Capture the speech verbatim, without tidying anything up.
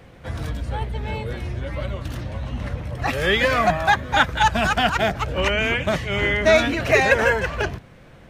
That's amazing. There you go. Thank you, Ken.